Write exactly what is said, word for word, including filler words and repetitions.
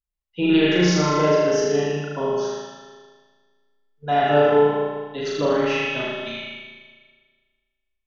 He later served as president of Navarro Exploration Company.